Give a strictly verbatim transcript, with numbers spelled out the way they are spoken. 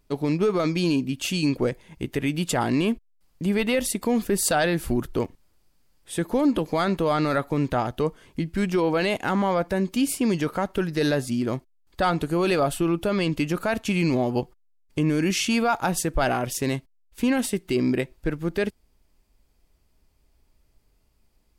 con due bambini di cinque e tredici anni, di vedersi confessare il furto. Secondo quanto hanno raccontato, il più giovane amava tantissimo i giocattoli dell'asilo, tanto che voleva assolutamente giocarci di nuovo, e non riusciva a separarsene, fino a settembre, per poter